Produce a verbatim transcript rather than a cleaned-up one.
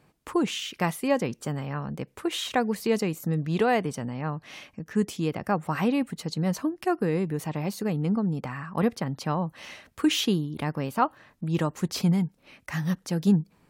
push가 쓰여져 있잖아요. 근데 push라고 쓰여져 있으면 밀어야 되잖아요. 그 뒤에다가 y를 붙여주면 성격을 묘사를 할 수가 있는 겁니다. 어렵지 않죠? pushy라고 해서 밀어붙이는 강압적인